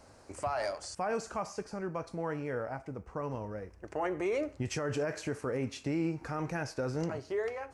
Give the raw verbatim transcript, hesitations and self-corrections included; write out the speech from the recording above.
And Fios. Fios costs six hundred bucks more a year after the promo rate. Your point being? You charge extra for H D. Comcast doesn't. I hear ya.